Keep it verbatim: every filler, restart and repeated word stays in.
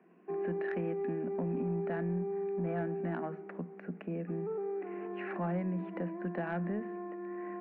zu treten, um ihm dann mehr und mehr Ausdruck zu geben. Ich freue mich, dass du da bist.